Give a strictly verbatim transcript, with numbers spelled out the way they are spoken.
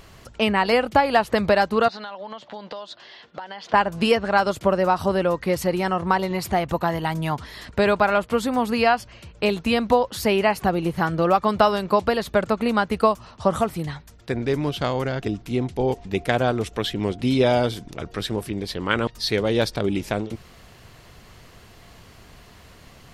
en alerta y las temperaturas en algunos puntos van a estar diez grados por debajo de lo que sería normal en esta época del año. Pero para los próximos días el tiempo se irá estabilizando. Lo ha contado en COPE el experto climático Jorge Olcina. Tendemos ahora que el tiempo de cara a los próximos días, al próximo fin de semana, se vaya estabilizando.